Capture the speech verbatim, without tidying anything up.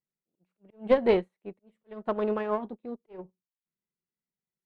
Descobri um dia desses, que tem que escolher um tamanho maior do que o teu.